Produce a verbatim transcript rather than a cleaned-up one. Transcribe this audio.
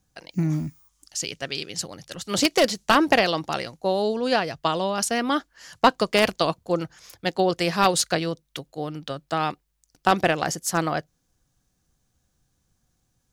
niin kuin, mm. siitä Viivin suunnittelusta. No sitten tietysti Tampereella on paljon kouluja ja paloasema. Pakko kertoa, kun me kuultiin hauska juttu, kun tota, tamperelaiset sanoivat, että